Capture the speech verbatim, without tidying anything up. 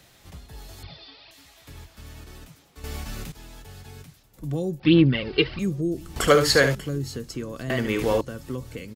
While beaming, if you walk closer closer to your enemy while they're blocking,